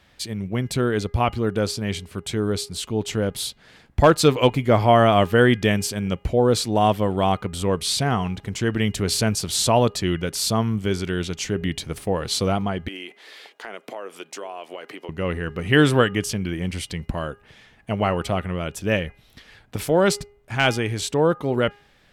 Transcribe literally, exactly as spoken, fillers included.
In winter is a popular destination for tourists and school trips. Parts of Aokigahara are very dense, and the porous lava rock absorbs sound, contributing to a sense of solitude that some visitors attribute to the forest. So that might be kind of part of the draw of why people go here. But here's where it gets into the interesting part and why we're talking about it today. The forest has a historical reputation